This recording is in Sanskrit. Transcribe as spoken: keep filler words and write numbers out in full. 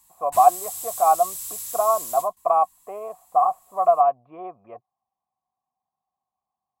स्वबाल्यस्य कालं पित्रा नवप्राप्ते सास्वडराज्ये व्यतीतम्।